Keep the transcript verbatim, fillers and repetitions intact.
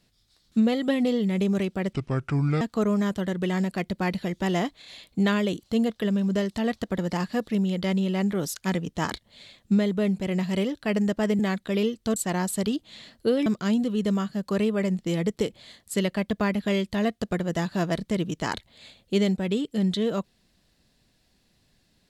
மெல்பர்னில் நடைமுறைப்படுத்தப்பட்டுள்ள corona தொடர்பிலான கட்டுப்பாடுகள் பல நாளை திங்கட்கிழமை முதல் தளர்த்தப்படுவதாக பிரீமியர் டேனியல் ஆண்ட்ரூஸ் அறிவித்தார். மெல்பர்ன் பெருநகரில் கடந்த பதினைந்து நாட்களில் தொற்று சராசரி ஏழு ஐந்து வீதமாக குறைவடைந்ததை அடுத்து சில கட்டுப்பாடுகள் தளர்த்தப்படுவதாக அவர் தெரிவித்தார். இதன்படி இன்று